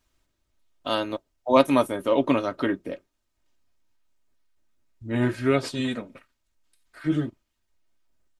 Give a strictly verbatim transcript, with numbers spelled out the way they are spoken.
あの、ごがつ末のやつは奥野さん来るって。珍しいの。来る。